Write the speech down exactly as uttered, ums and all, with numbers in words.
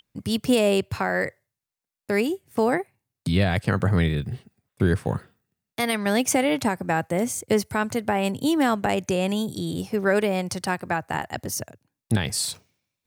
B P A part three, four? Yeah, I can't remember how many did. Three or four. And I'm really excited to talk about this. It was prompted by an email by Danny E., who wrote in to talk about that episode. Nice.